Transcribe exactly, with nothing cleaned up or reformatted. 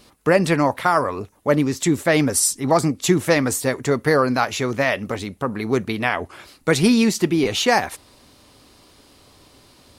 Brendan O'Carroll, when he was too famous, he wasn't too famous to, to appear in that show then, but he probably would be now. But he used to be a chef.